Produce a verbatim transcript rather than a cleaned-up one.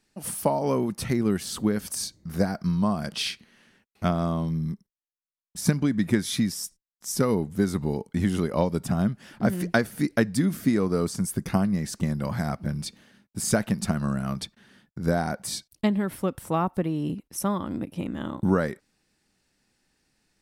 follow Taylor Swift that much, um, simply because she's so visible usually all the time. Mm-hmm. I, f- I, f- I do feel, though, since the Kanye scandal happened the second time around, that... And her flip-floppity song that came out. Right.